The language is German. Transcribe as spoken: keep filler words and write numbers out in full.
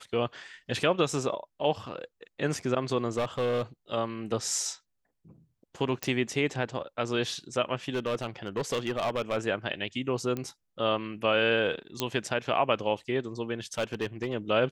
Ich glaube, das ist auch insgesamt so eine Sache, ähm, dass Produktivität halt, also ich sag mal, viele Leute haben keine Lust auf ihre Arbeit, weil sie einfach energielos sind, ähm, weil so viel Zeit für Arbeit drauf geht und so wenig Zeit für deren Dinge bleibt.